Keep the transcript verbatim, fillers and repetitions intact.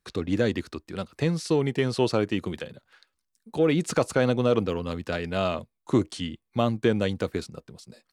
クトリダイレクトっていうなんか転送に転送されていくみたいな、これいつか使えなくなるんだろうなみたいな空気満点なインターフェースになってますね。